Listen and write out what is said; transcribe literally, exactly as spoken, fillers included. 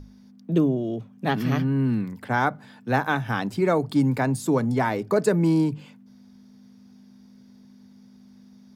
ดูนะคะอืมครับและอาหารที่เรากินกันส่วนใหญ่ก็จะมี